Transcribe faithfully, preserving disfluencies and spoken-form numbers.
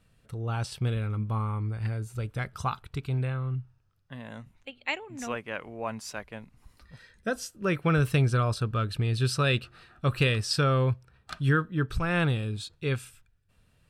the last minute on a bomb that has like that clock ticking down. Yeah. Like, I don't know. It's like at one second. That's like one of the things that also bugs me is just like, okay, so your your plan is if